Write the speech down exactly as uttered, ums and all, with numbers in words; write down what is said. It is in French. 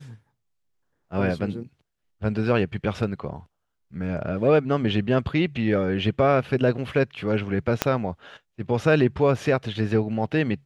Ah Ouais, ouais, j'imagine. vingt-deux heures, il n'y a plus personne, quoi. Mais euh, ouais, ouais, non, mais j'ai bien pris, puis euh, j'ai pas fait de la gonflette, tu vois, je voulais pas ça, moi. C'est pour ça, les poids, certes, je les ai augmentés, mais